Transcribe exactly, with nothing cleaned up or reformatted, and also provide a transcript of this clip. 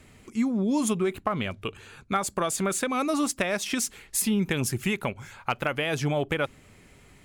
e o uso do equipamento. Nas próximas semanas, os testes se intensificam através de uma operação